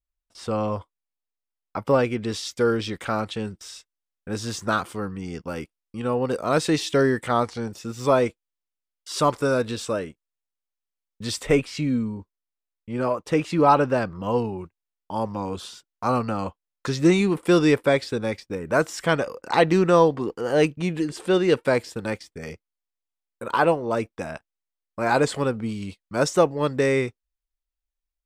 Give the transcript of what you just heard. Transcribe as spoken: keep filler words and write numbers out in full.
So I feel like it just stirs your conscience, and it's just not for me. Like, you know, when, it, when I say stir your conscience, it's like something that just like just takes you, you know, takes you out of that mode almost. I don't know, because then you would feel the effects the next day. That's kind of, I do know, but like you just feel the effects the next day, and I don't like that. Like, I just want to be messed up one day,